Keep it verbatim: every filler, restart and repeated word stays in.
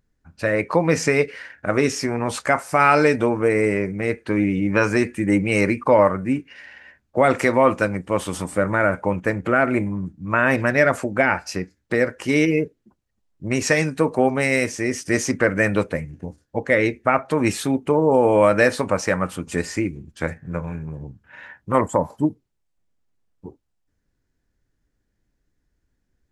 Cioè, è come se avessi uno scaffale dove metto i vasetti dei miei ricordi. Qualche volta mi posso soffermare a contemplarli, m- ma in maniera fugace, perché mi sento come se stessi perdendo tempo. Ok, fatto, vissuto, adesso passiamo al successivo. Cioè, non, non lo so, tu.